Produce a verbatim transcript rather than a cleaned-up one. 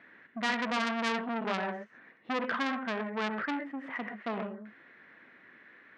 Vagabond though he was, he had conquered where princes had failed.